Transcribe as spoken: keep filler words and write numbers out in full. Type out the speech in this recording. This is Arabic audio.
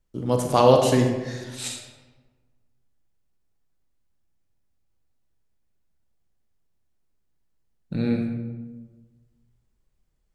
اللي ما تتعوضش ايه؟ امم